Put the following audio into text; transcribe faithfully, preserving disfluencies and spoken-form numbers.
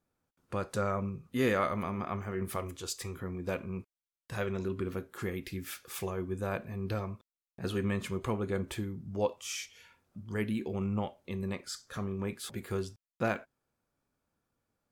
But um, yeah, I'm, I'm I'm having fun just tinkering with that and having a little bit of a creative flow with that. And um, as we mentioned, we're probably going to watch Ready or Not in the next coming weeks, because that